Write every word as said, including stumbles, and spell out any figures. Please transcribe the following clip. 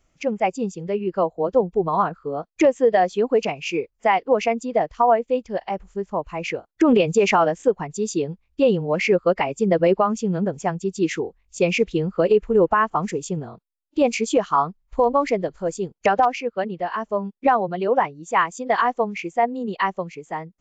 正在进行的预购活动不谋而合。这次的巡回展示在洛杉矶的 Tower Theater Expo 拍摄，重点介绍了四款机型、电影模式和改进的微光性能等相机技术、显示屏和 A P 六十八 防水性能、电池续航、ProMotion 等特性。找到适合你的 iPhone， 让我们浏览一下新的 iPhone 十三 mini、iPhone 十三。